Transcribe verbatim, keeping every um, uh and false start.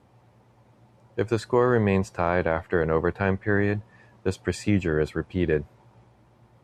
If the score remains tied after an overtime period, this procedure is repeated.